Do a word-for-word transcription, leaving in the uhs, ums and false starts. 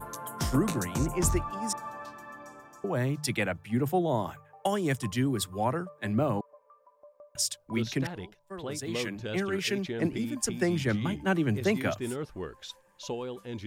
TruGreen is the easy way to get a beautiful lawn. All you have to do is water and mow. Weed control, fertilization, aeration, and even some things you might not even think of. In earthworks, soil